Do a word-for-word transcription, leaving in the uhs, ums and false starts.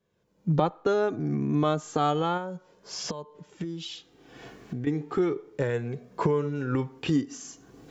Butter Masala, Saltfish Beancurd and Kueh Lupis